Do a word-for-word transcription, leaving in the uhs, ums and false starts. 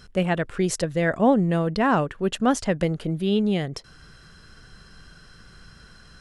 They had a priest of their own, no doubt, which must have been convenient.